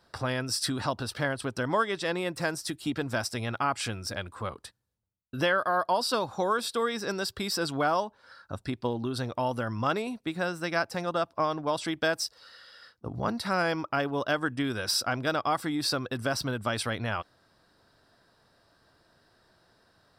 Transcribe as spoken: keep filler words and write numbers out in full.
plans to help his parents with their mortgage, and he intends to keep investing in options, end quote. There are also horror stories in this piece as well of people losing all their money because they got tangled up on Wall Street bets. The one time I will ever do this, I'm going to offer you some investment advice right now.